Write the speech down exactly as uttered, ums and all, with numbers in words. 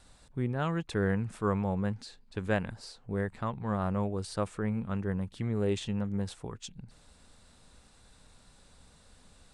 We now return for a moment to Venice, where Count Morano was suffering under an accumulation of misfortunes.